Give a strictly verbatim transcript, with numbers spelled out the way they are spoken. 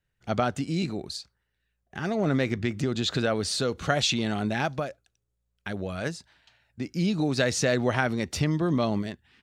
about the Eagles. I don't want to make a big deal just because I was so prescient on that, but I was. The Eagles, I said, were having a timber moment.